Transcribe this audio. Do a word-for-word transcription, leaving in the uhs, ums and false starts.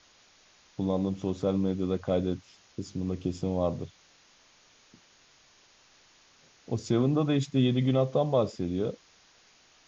kullandığım sosyal medyada kaydet kısmında kesin vardır. O Seven'da da işte yedi günahtan bahsediyor.